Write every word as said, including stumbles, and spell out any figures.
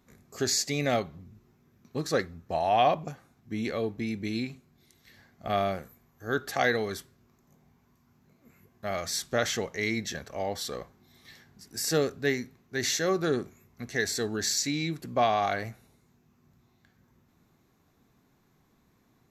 Christina, looks like Bobb, B O B B. Uh, her title is uh, Special Agent also. So they they show the, okay, so received by,